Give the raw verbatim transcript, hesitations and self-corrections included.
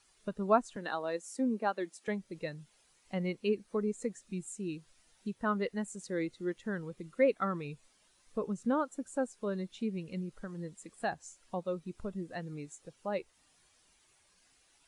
But the western allies soon gathered strength again, and in eight forty-six B C he found it necessary to return with a great army, but was not successful in achieving any permanent success, although he put his enemies to flight.